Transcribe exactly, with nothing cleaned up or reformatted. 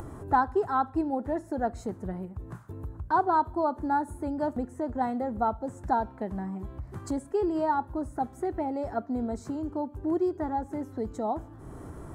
ताकि आपकी मोटर सुरक्षित रहे। अब आपको अपना सिंगर मिक्सर ग्राइंडर वापस स्टार्ट करना है, जिसके लिए आपको सबसे पहले अपनी मशीन को पूरी तरह से स्विच ऑफ